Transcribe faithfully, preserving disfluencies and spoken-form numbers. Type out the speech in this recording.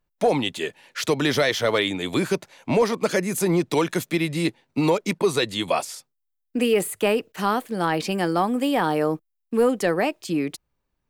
Помните, что ближайший аварийный выход может находиться не только впереди, но и позади вас. The escape path lighting along the aisle will direct you